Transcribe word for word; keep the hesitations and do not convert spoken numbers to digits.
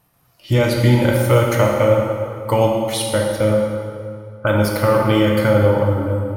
He has been a fur trapper, gold prospector, and is currently a kennel owner.